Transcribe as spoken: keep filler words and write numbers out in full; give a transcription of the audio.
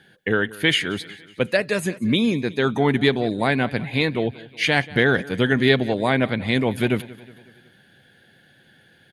Eric Fisher's, but that doesn't mean that they're going to be able to line up and handle Shaq Barrett, that they're going to be able to line up and handle Vidiv.